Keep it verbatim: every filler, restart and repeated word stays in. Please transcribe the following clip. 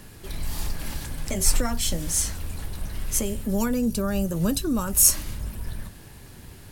Instructions. See, warning during the winter months,